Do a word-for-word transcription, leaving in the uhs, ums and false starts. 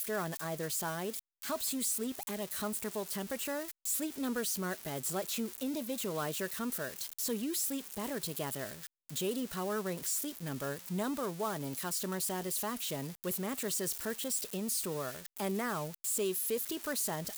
on either side helps you sleep at a comfortable temperature. Sleep Number smart beds let you individualize your comfort, so you sleep better together. J D Power ranks Sleep Number number one in customer satisfaction with mattresses purchased in-store. And now, save fifty percent